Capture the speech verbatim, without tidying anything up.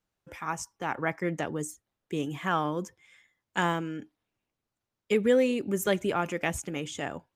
past that record that was being held. Um, it really was like the Audra Estime show.